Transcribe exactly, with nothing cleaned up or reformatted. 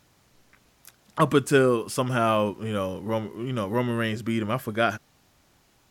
up until somehow, you know, Roman, you know, Roman Reigns beat him. I forgot